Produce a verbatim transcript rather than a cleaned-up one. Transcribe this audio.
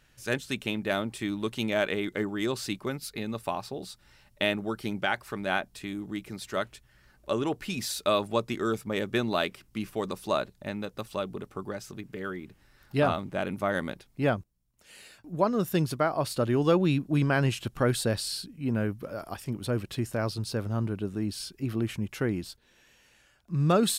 essentially came down to looking at a, a real sequence in the fossils and working back from that to reconstruct a little piece of what the Earth may have been like before the flood, and that the flood would have progressively buried yeah. um, that environment. Yeah. One of the things about our study, although we, we managed to process, you know, I think it was over two thousand seven hundred of these evolutionary trees, most